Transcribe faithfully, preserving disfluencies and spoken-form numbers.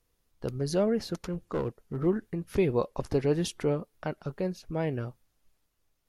The Missouri Supreme Court ruled in favor of the registrar and against Minor.